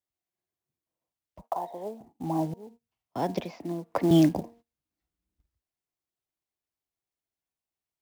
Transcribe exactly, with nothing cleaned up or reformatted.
Покажи мою адресную книгу.